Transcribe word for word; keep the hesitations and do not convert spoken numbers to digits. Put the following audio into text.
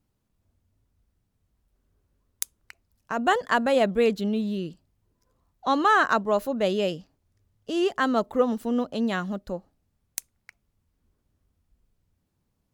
Aban abɛyɛ bridge no yie. Ɔmaa aborɔfo bɛyɛe. Iyi ama kuromfo no anya ahotɔ.